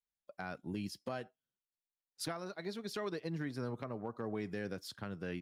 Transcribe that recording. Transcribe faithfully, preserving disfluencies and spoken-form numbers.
at least. But Scott, I guess we can start with the injuries and then we'll kind of work our way there. That's kind of the